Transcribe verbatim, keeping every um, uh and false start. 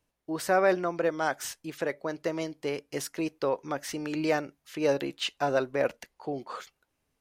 Usaba el nombre Max y frecuentemente escrito Maximilian Friedrich Adalbert Kühn.